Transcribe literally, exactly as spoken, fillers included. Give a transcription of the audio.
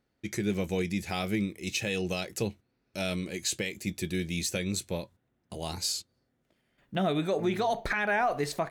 they could have avoided having a child actor um, expected to do these things, but alas. No, we got we got to pad out this fucking